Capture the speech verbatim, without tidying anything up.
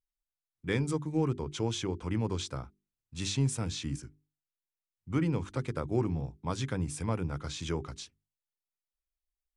連続ゴールと調子を取り戻した自信さんシーズ。ブリのにけたゴールも間近に迫る中市場価値。